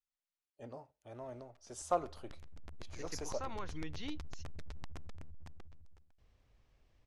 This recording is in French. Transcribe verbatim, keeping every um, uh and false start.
Et non, et non, et non. C'est ça le truc. Et je te Et jure que c'est c'est pour ça. ça, moi, je me dis,